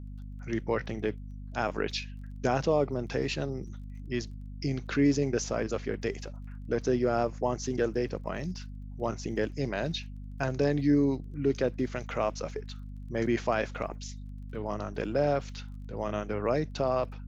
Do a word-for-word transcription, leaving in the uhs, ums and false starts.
reporting the average. Data augmentation is increasing the size of your data. Let's say you have one single data point, one single image, and then you look at different crops of it, maybe five crops. The one on the left, the one on the right top,